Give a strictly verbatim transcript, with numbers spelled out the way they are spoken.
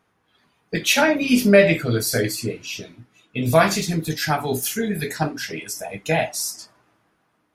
The Chinese Medical Association invited him to travel through the country as their guest.